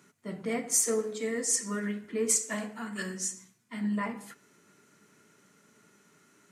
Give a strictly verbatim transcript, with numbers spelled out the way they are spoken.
The dead soldiers were replaced by others, and life